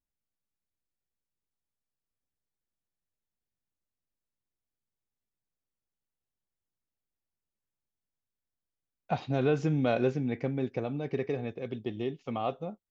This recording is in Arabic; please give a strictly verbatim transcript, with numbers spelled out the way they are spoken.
احنا لازم لازم نكمل كلامنا، كده كده هنتقابل بالليل في ميعادنا،